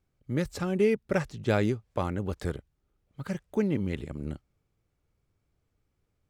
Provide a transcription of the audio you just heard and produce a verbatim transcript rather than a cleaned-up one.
مےٚ ژھانڈییہِ پرٛٮ۪تھ جایہِ پانہٕ ؤتھٕر، مگر کُنہِ میلیم نہٕ۔